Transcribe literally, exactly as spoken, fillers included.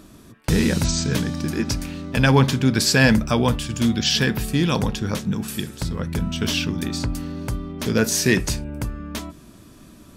Okay, I've selected it. And I want to do the same. I want to do the shape fill. I want to have no fill, so I can just show this. So that's it.